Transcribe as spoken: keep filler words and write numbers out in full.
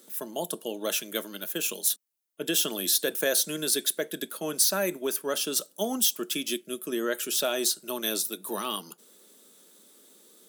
from multiple Russian government officials. Additionally, steadfast noon is expected to coincide with Russia's own strategic nuclear exercise known as the Grom.